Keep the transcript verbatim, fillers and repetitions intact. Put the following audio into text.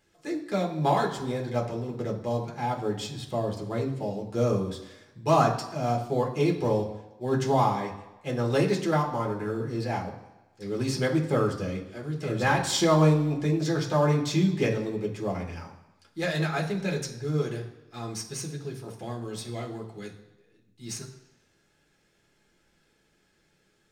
I think uh, March we ended up a little bit above average as far as the rainfall goes, but uh, for April we're dry, and the latest drought monitor is out. They release them every Thursday. Every Thursday. And that's showing things are starting to get a little bit dry now. Yeah, and I think that it's good, um, specifically for farmers who I work with, decent.